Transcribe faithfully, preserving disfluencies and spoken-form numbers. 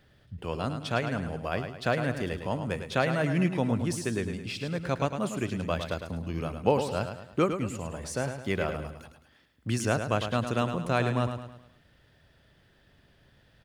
Dolan, China Mobile, China Telecom ve China Unicom'un hisselerini işleme kapatma sürecini başlattığını duyuran borsa, dört gün sonra ise geri adım attı. Bizzat Başkan Trump'ın talimatı